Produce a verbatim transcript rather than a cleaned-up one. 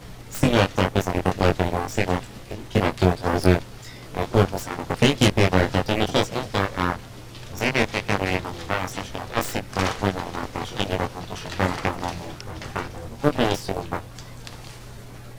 Szigettelkezőket lehetően a sziget kiraktunk az ő korpuszának a fényképével, tehát ő még hozgatja az időkékerülén, ami választásokat azt hitte, hogy megváltás egyre pontosan bele kell menni a kompromisszumokba.